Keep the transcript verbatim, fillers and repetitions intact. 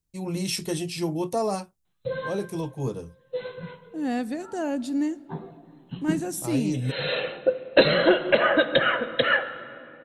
e o lixo que a gente jogou tá lá. Olha que loucura. É verdade, né? Mas assim, Aí